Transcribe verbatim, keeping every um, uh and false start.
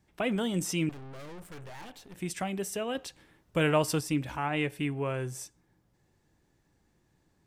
five million dollars seemed low for that if he's trying to sell it, but it also seemed high if he was